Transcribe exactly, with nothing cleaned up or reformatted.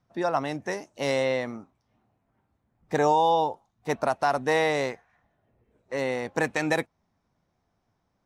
rápido a la mente. Eh, creo que tratar de eh, pretender